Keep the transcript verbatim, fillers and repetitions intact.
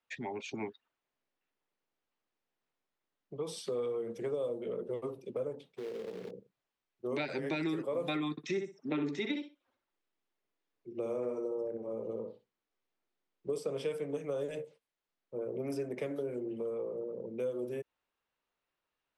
مش معقول شمول. بص، آه، انت كده جاوبت بالك، آه، جاوبت ب- حاجات كتير بلو غلط. بلوتي بلوتيلي. لا لا لا لا. بص انا شايف ان احنا ايه، آه، ننزل نكمل ال- اللعبة دي.